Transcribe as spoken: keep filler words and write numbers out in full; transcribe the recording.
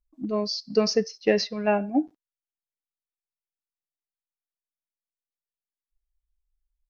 dans, ce- dans cette situation-là, non?